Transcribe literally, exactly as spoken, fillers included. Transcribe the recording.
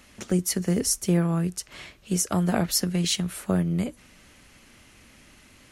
to the steroids. He's under observation for ne-